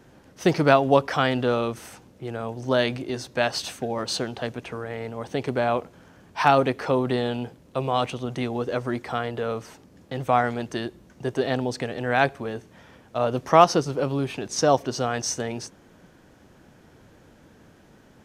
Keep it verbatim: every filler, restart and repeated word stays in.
think about what kind of, you know, leg is best for a certain type of terrain, or think about how to code in a module to deal with every kind of environment that, that the animal is going to interact with. Uh, the process of evolution itself designs things